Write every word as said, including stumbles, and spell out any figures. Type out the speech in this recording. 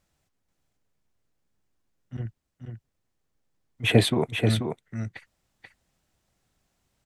مم. مم. مش هيسوق مش مم. هيسوق. مم.